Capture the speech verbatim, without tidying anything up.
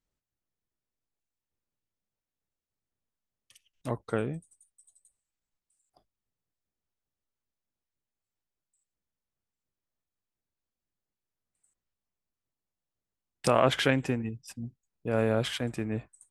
Ok. Tá, acho que já entendi. Sim. Yeah, yeah, acho que já entendi.